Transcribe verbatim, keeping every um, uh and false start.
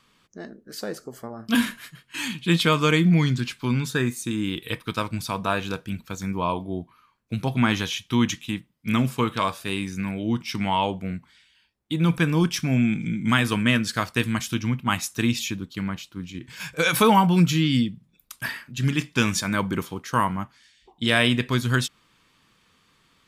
É só isso que eu vou falar. Gente, eu adorei muito. Tipo, não sei se é porque eu tava com saudade da Pink fazendo algo com um pouco mais de atitude, que não foi o que ela fez no último álbum. E no penúltimo, mais ou menos, que ela teve uma atitude muito mais triste do que uma atitude... Foi um álbum de, de militância, né? O Beautiful Trauma. E aí, depois o Her...